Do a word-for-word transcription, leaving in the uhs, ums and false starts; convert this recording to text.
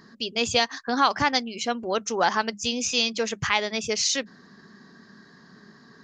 比那些很好看的女生博主啊，她们精心就是拍的那些视频。